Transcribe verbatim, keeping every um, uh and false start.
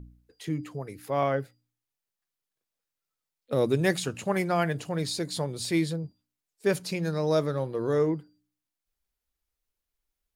two twenty-five. Uh, the Knicks are twenty-nine and twenty-six on the season, fifteen and eleven on the road.